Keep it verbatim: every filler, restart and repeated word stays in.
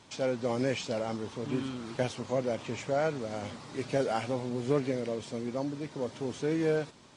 سر دانش در امر تولید کسب و کار در کشور و یکی از اهداف بزرگ انقلاب اسلامی ایران بوده که با توسعه